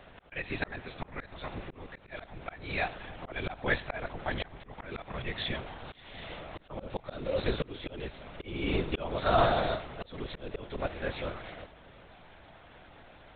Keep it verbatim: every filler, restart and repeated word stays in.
precisamente estos retos a futuro que tiene la compañía, cuál es la apuesta de la compañía, cuál es la proyección. Estamos enfocándonos en soluciones y vamos a, a soluciones de automatización